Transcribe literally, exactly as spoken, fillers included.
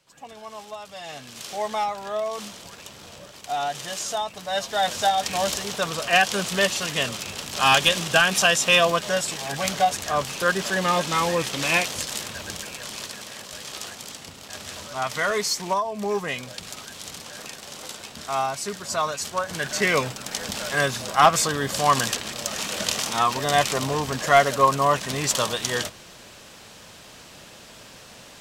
twenty-one eleven, Four Mile Road, uh, just south of S Drive South, northeast of Athens, Michigan. Uh, getting dime-sized hail with this, a wind gust of thirty-three miles an hour is the max. Uh, very slow moving uh, supercell that split into two and is obviously reforming. Uh, we're going to have to move and try to go north and east of it here.